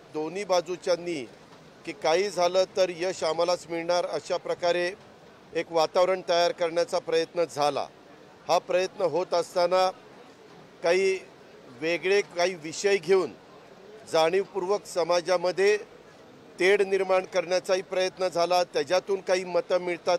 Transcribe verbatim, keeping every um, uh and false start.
दोन्ही बाजूच्यांनी की काही झालं तर यश आम्हालाच मिळणार अशा प्रकारे एक वातावरण तयार करण्याचा प्रयत्न झाला। हा प्रयत्न होत असताना काही वेगळे काही विषय घेऊन जाणीवपूर्वक समाजामध्ये तेढ निर्माण करण्याचाही प्रयत्न झाला। त्याच्यातून काही मतं मिळतात